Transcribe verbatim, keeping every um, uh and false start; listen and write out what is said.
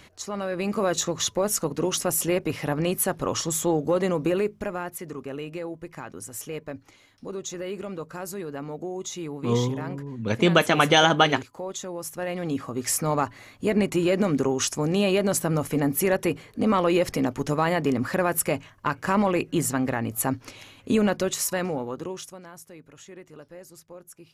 Članovi Vinkovačkog športskog društva slijepih Ravnica prošlu su u godinu bili prvaci druge lige u pikadu za slijepe. Budući da igrom dokazuju da mogu ući u viši rang, financijski koče u ostvarenju njihovih snova, jer niti jednom društvu nije jednostavno financirati ni malo jeftina putovanja diljem Hrvatske, a kamoli izvan granica. I unatoč svemu ovo društvo nastoji proširiti lepezu sportskih